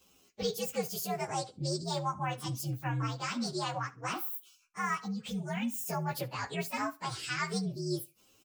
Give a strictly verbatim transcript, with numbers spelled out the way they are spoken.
But it just goes to show that, like, maybe I want more attention from my guy, maybe I want less. Uh, and you can learn so much about yourself by having these